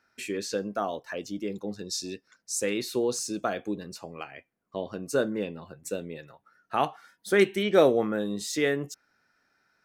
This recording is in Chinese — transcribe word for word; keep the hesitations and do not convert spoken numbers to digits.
学生到台积电工程师，谁说失败不能重来？哦，很正面哦，很正面哦。好，所以第一个我们先